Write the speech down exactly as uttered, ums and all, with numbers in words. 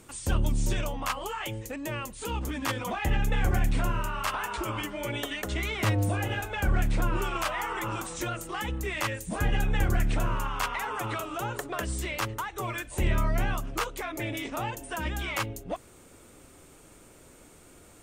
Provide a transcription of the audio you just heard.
Some of them shit on my life, and now I'm jumping in on White America. I could be one of your kids. White America. Little Eric looks just like this. White America. Erica loves my shit. I go to T R L. Look how many hugs I get.